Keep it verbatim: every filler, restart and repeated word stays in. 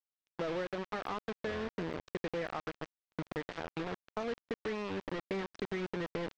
lower than our officers, and they typically are officers, you know, college degrees and advanced degrees and advanced